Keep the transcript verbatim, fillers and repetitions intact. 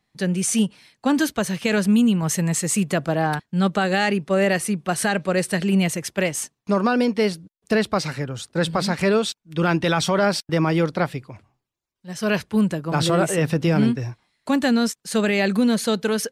Washington, D C, ¿cuántos pasajeros mínimos se necesita para no pagar y poder así pasar por estas líneas express? Normalmente es tres pasajeros, tres uh-huh. pasajeros durante las horas de mayor tráfico. Las horas punta, como las le horas, dicen. Efectivamente. Uh-huh. Cuéntanos sobre algunos otros